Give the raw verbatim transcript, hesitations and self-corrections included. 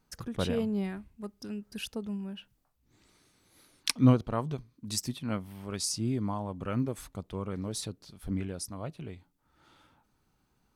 Исключение. Вот ты что думаешь? Ну, это правда. Действительно, в России мало брендов, которые носят фамилии основателей.